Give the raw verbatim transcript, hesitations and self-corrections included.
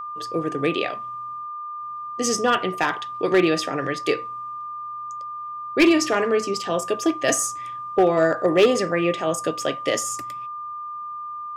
over the radio. This is not, in fact, what radio astronomers do. Radio astronomers use telescopes like this, or arrays of radio telescopes like this,